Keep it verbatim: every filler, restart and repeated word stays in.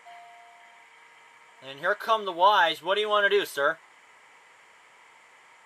And here come the Y's. What do you want to do, sir?